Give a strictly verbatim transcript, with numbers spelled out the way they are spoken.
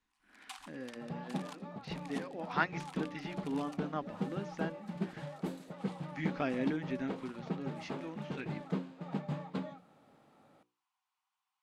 Ee, şimdi o hangi stratejiyi kullandığına bağlı. Sen büyük hayali önceden kuruyorsun. Şimdi onu söyleyeyim.